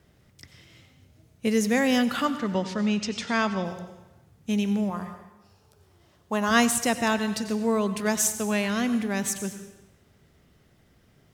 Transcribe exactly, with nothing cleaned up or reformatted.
It is very uncomfortable for me to travel anymore. When I step out into the world dressed the way I'm dressed, with